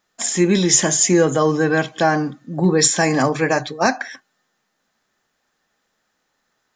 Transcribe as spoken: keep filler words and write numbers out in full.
Zenbat zibilizazio daude bertan gu bezain aurreratuak?